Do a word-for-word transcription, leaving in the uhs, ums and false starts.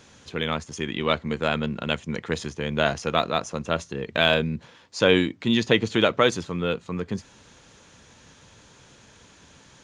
it's really nice to see that you're working with them and, and everything that Chris is doing there. So that that's fantastic. Um, so can you just take us through that process from the from the